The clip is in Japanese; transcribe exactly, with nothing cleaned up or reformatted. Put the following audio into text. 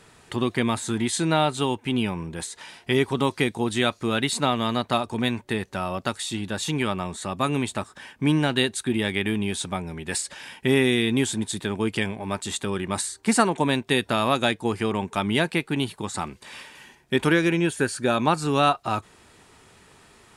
届けますリスナーズオピニオンです。えー、この OK 工事アップはリスナーのあなた、コメンテーター、私田新業アナウンサー、番組スタッフみんなで作り上げるニュース番組です。えー、ニュースについてのご意見お待ちしております。今朝のコメンテーターは外交評論家三宅邦彦さん。えー、取り上げるニュースですが、まずは